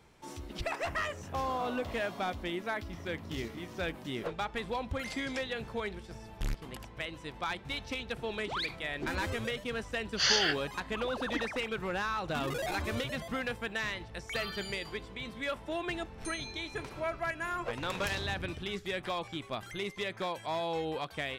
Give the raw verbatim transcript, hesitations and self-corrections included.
Yes! Oh, look at Mbappe. He's actually so cute. He's so cute. Mbappe's one point two million coins, which is fucking expensive. But I did change the formation again. And I can make him a center forward. I can also do the same with Ronaldo. And I can make this Bruno Fernandes a center mid, which means we are forming a pretty decent squad right now. Right, number eleven, please be a goalkeeper. Please be a goal. Oh, okay.